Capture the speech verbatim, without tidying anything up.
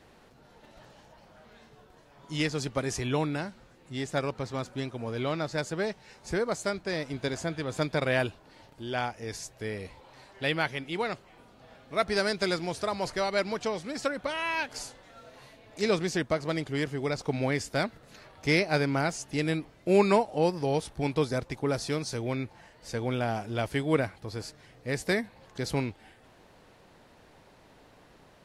Y eso sí parece lona, y esta ropa es más bien como de lona, o sea, se ve, se ve bastante interesante y bastante real la, este, la imagen. Y bueno, rápidamente les mostramos que va a haber muchos Mystery Packs. Y los Mystery Packs van a incluir figuras como esta, que además tienen uno o dos puntos de articulación según, según la, la figura. Entonces, este, que es un